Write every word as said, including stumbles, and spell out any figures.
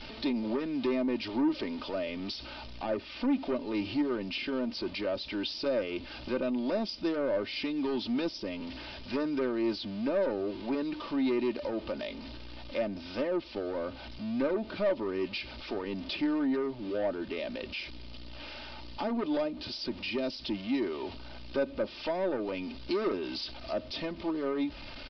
Wind damage roofing claims, I frequently hear insurance adjusters say that unless there are shingles missing, then there is no wind-created opening, and therefore no coverage for interior water damage. I would like to suggest to you that the following is a temporary